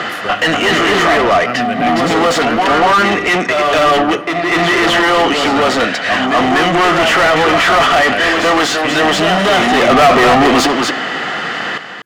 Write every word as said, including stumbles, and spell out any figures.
an Israelite. He wasn't born in, uh, in, in Israel. He wasn't a member of the traveling tribe. There was there was nothing about him. It was, it was